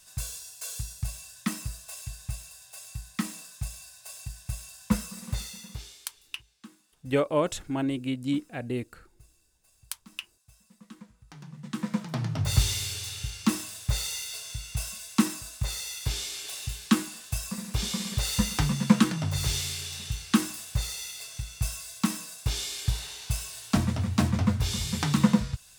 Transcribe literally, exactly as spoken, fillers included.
Joot ma nigi ji adek.